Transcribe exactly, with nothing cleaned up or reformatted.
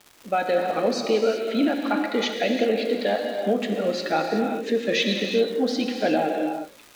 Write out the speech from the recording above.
war der Herausgeber vieler praktisch eingerichteter Notenausgaben für verschiedene Musikverlage.